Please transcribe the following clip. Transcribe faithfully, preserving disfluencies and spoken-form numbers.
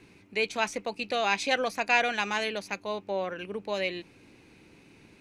De hecho, hace poquito, ayer lo sacaron, la madre lo sacó por el grupo del